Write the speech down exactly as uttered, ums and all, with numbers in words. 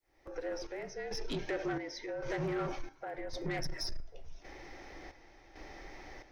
tres veces y permaneció detenido varios meses.